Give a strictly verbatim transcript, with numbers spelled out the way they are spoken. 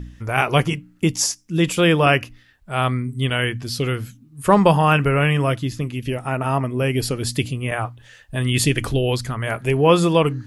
that. Like it, it's literally like, um, you know, the sort of from behind, but only like you think if you're an arm and leg are sort of sticking out and you see the claws come out. There was a lot of